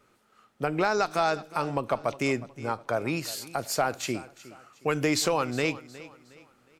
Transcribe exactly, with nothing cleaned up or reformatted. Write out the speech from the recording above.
Naglalakad ang magkapatid na Charis at Sachi when they saw a naked